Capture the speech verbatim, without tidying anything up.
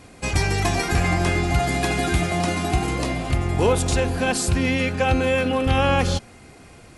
Πώς ξεχαστήκαμε μονάχοι